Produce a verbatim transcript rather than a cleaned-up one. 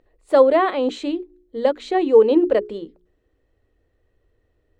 चौऱ्याऐंशी लक्ष योनींप्रती